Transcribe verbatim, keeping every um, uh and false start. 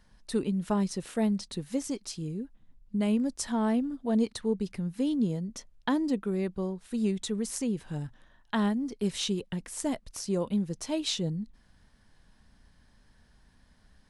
To invite a friend to visit you, name a time when it will be convenient and agreeable for you to receive her, and if she accepts your invitation,